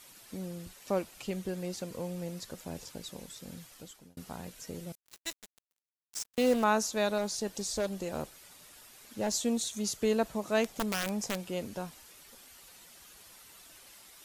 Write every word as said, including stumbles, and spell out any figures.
mm, folk kæmpede med som unge mennesker for halvtreds år siden. Der skulle man bare ikke tale om. Det er meget svært at sætte det sådan derop. Jeg synes, vi spiller på rigtig mange tangenter.